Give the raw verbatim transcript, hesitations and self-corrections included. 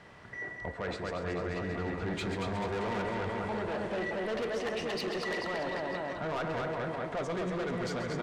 Operations like these, they need all creatures run while they're alive. They give us actually just quick word. Oh, okay, okay. Guys, I'll leave you with them for a second.